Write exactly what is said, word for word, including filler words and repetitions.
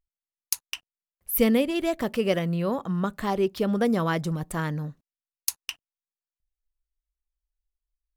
Ciana iria ireka kĩgeranio makarĩkia mũthenya wa Jumatano.